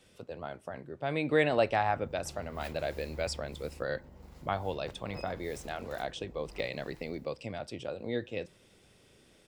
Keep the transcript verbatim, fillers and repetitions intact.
within my own friend group. I mean, granted, like I have a best friend of mine that I've been best friends with for my whole life, twenty-five years now, and we're actually both gay and everything. We both came out to each other when we were kids.